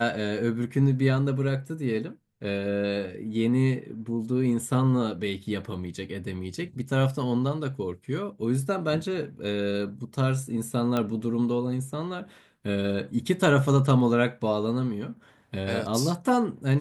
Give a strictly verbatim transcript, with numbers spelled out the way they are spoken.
Ha, e, öbürkünü bir anda bıraktı diyelim. E, yeni bulduğu insanla belki yapamayacak, edemeyecek. Bir taraftan ondan da korkuyor. O yüzden bence e, bu tarz insanlar, bu durumda olan insanlar e, iki tarafa da tam olarak bağlanamıyor. E, Evet. Allah'tan hani